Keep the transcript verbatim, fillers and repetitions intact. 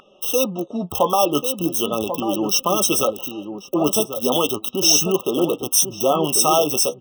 très beaucoup, pas mal occupé durant l'été. Je pense que ça, autant qu'il y a moins été occupé, je suis sûr que là, le petit downsize de cette